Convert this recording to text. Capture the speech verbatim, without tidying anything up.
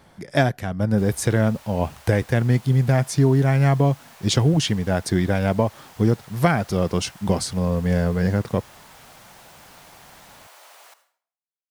el kell menned egyszerűen a tejtermék imitáció irányába, és a hús imitáció irányába, hogy ott változatos gasztronómiai élményeket kap.